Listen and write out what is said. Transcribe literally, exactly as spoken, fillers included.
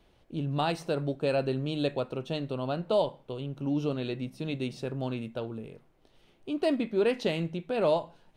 Il Meisterbuch era del millequattrocentonovantotto, incluso nelle edizioni dei Sermoni di Taulero. In tempi più recenti, però,